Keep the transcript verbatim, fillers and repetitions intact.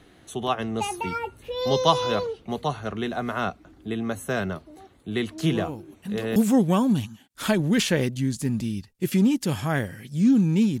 صداع النصفي، مطهر مطهر للأمعاء، للمثانة، للكلى. Overwhelming. I wish I had used Indeed. If you need to hire, you need